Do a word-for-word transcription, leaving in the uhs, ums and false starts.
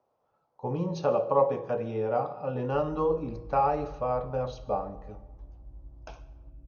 Comincia la propria carriera allenando il Thai Farmers Bank.